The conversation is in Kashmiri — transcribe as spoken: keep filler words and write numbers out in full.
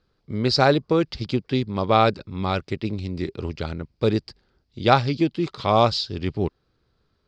مثال پٲٹھۍ ہیٚکِو تُہۍ مواد مارکیٹنگ ہٕنٛدِ رجحانہٕ پٔرِتھ، یا ہیٚکِو تُہۍ خاص رپورٹ